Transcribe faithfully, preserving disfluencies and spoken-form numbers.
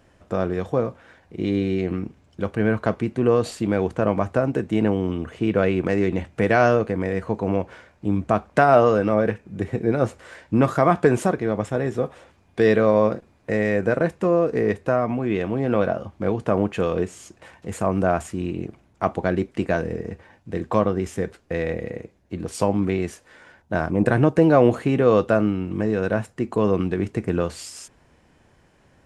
todo el videojuego. Y mm, los primeros capítulos sí me gustaron bastante. Tiene un giro ahí medio inesperado que me dejó como impactado de no haber, de, de no, no jamás pensar que iba a pasar eso. Pero eh, de resto eh, está muy bien, muy bien logrado. Me gusta mucho es, esa onda así apocalíptica de, del Cordyceps eh, y los zombies. Nada, mientras no tenga un giro tan medio drástico donde viste que los